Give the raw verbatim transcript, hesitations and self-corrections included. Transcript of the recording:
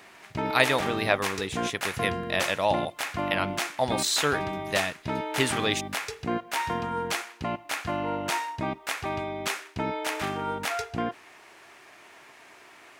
I don't really have a relationship with him at, at all, and I'm almost certain that his relationship...